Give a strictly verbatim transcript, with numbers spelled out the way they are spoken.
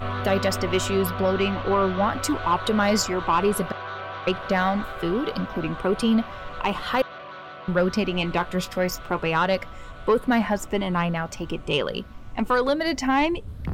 digestive issues, bloating, or want to optimize your body's ability to break down food, including protein, I highly recommend Rotating in Doctor's Choice Probiotic. Both my husband and I now take it daily. And for a limited time,